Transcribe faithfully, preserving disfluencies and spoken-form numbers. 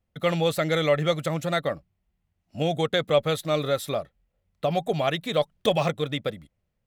କ'ଣ ମୋ ସାଙ୍ଗରେ ଲଢ଼ିବାକୁ ଚାହୁଁଛ ନା କ'ଣ? ମୁଁ ଗୋଟେ ପ୍ରଫେସନାଲ୍ରେସଲର! ତମକୁ ମାରିକି ରକ୍ତ ବାହାର କରିଦେଇପାରିବି ।